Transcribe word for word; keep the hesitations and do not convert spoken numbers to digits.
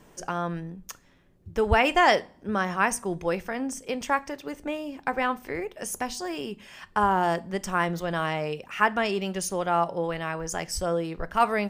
Um, the way that my high school boyfriends interacted with me around food, especially uh, the times when I had my eating disorder or when I was like slowly recovering